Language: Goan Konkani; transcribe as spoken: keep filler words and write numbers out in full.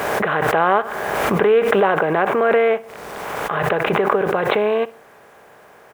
घाता ब्रेक लागनात मरे. आतां कितें करपाचें?